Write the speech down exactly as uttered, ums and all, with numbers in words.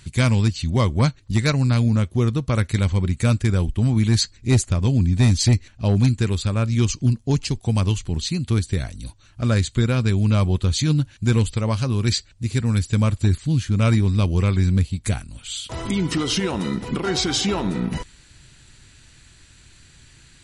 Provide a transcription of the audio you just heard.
mexicano de Chihuahua llegaron a un acuerdo para que la fabricante de automóviles estadounidense aumente los salarios un ocho coma dos por ciento este año. A la espera de una votación de los trabajadores, dijeron este martes funcionarios laborales mexicanos. Inflación, recesión.